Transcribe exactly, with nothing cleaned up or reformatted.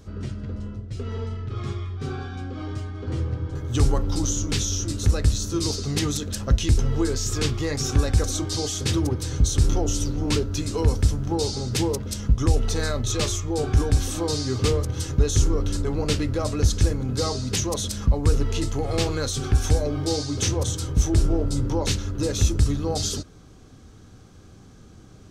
Yo, I cruise through the streets like you still off the music. I keep it weird, still gangster like I'm supposed to do it. Supposed to rule at the earth, the world won't work. Globe town, just walk, global firm, you heard. Let's work, they wanna be godless, claiming God we trust. I'd rather keep her honest, for our world we trust. For war we bust, that shit belongs to